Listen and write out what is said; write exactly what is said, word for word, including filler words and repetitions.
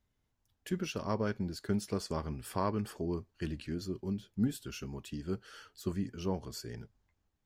Typische Arbeiten des Künstlers waren farbenfrohe, religiöse und mystische Motive sowie Genreszene.